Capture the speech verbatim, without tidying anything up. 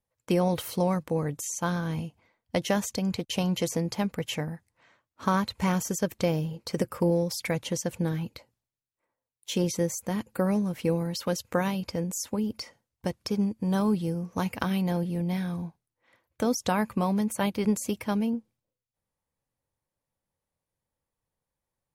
The old floorboards sigh, adjusting to changes in temperature, hot passes of day to the cool stretches of night. Jesus, that girl of yours was bright and sweet, but didn't know you like I know you now. Those dark moments I didn't see coming,